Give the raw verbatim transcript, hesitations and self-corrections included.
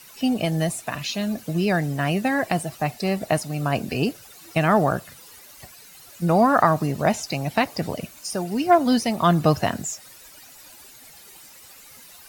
Working in this fashion, we are neither as effective as we might be in our work, nor are we resting effectively. So we are losing on both ends.